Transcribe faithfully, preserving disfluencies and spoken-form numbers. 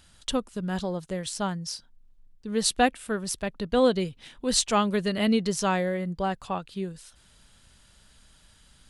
took the mettle of their sons. The respect for respectability was stronger than any desire in Black Hawk youth.